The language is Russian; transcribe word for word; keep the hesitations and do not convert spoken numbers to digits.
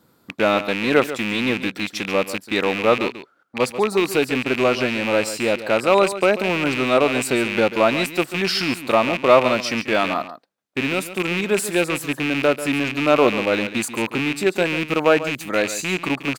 чемпионата мира в Тюмени в две тысячи двадцать первом году. Воспользоваться этим предложением Россия отказалась, поэтому Международный союз биатлонистов лишил страну права на чемпионат. Перенос турнира связан с рекомендацией Международного олимпийского комитета не проводить в России крупных